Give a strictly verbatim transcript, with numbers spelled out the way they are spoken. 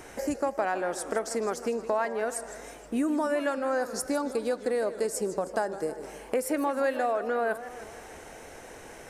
para los próximos cinco años y un modelo nuevo de gestión que yo creo que es importante. Ese modelo nuevo de